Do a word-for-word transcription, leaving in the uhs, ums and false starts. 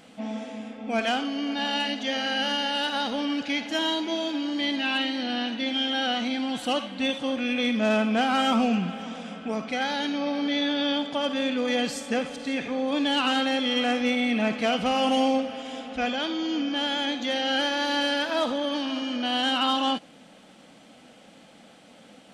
ولما جاءهم كتاب من عند الله مصدق لما معهم وكانوا من قبل يستفتحون على الذين كفروا فلما جاءهم ما عرفوا